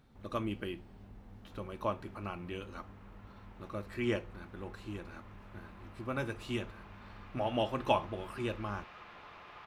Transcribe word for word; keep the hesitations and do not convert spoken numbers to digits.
แล้วก็มีไปสมัยก่อนติดพนันเยอะครับแล้วก็เครียดนะเป็นโรคเครียดครับคิดว่าน่าจะเครียดหมอหมอคนก่อนบอกว่าเครียดมาก